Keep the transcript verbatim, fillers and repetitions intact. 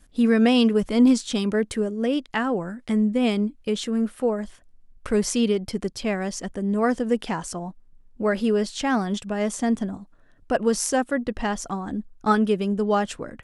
He remained within his chamber to a late hour, and then, issuing forth, proceeded to the terrace at the north of the castle, where he was challenged by a sentinel, but was suffered to pass on, on giving the watchword.